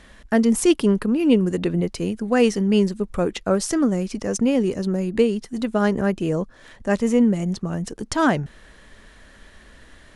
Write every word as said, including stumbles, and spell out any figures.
and in seeking communion with the divinity, the ways and means of approach are assimilated as nearly as may be to the divine ideal that is in men's minds at the time.